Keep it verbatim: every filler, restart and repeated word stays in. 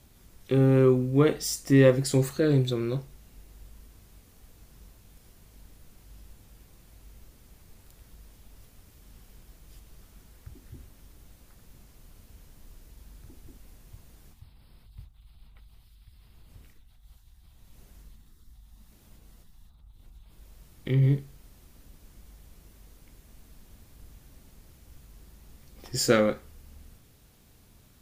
Euh, ouais, c'était avec son frère, il me semble, non? Mhm. C'est ça, ouais.